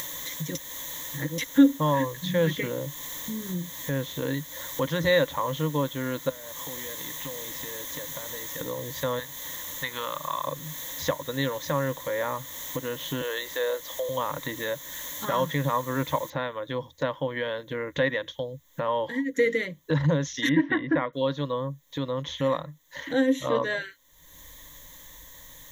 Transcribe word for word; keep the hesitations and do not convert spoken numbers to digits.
就哦，确实，嗯，确实，我之前也尝试过，就是在后院里种一些简单的一些东西，像那个、呃、小的那种向日葵啊，或者是一些葱啊这些。然后平常不是炒菜嘛，就在后院就是摘点葱，然后对对，洗一洗一下锅就能就能吃了。嗯，是的。呃